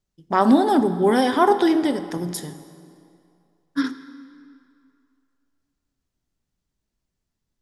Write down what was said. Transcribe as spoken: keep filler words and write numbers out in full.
만 원으로 뭘 해? 하루도 힘들겠다, 그치?